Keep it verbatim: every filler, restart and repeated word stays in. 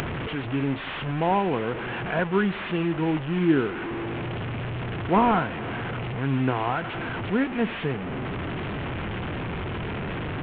is getting smaller every single year. Why? We're not witnessing.